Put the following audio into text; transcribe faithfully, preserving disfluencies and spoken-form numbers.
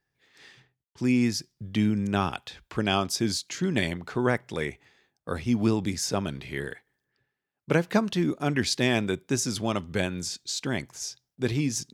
Please do not pronounce his true name correctly, or he will be summoned here. But I've come to understand that this is one of Ben's strengths, that he's